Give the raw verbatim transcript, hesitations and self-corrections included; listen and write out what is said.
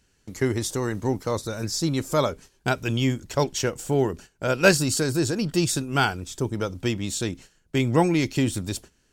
Coup historian, broadcaster and senior fellow at the New Culture Forum. Uh, Leslie says this, any decent man, she's talking about the B B C, being wrongly accused of this,